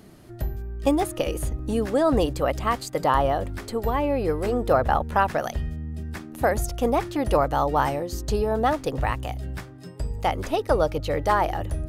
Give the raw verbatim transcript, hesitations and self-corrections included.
In this case, you will need to attach the diode to wire your Ring doorbell properly. First, connect your doorbell wires to your mounting bracket. Then take a look at your diode